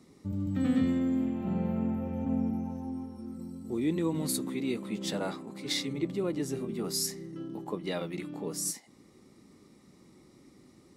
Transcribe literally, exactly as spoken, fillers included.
uyu ni wo munsi ukwiriye kwicara ukishimira ibyo wagezeho byose uko byaba biri kose.